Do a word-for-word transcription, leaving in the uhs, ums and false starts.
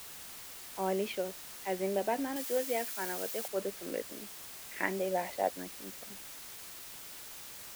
عالی شد. از این به بعد منو جزئی از خانواده خودتون بدونید. خنده وحشتناکی می‌کنه.